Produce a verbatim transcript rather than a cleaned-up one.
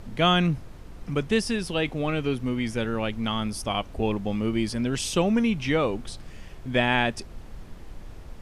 gun. But this is like one of those movies that are like non-stop quotable movies, and there's so many jokes that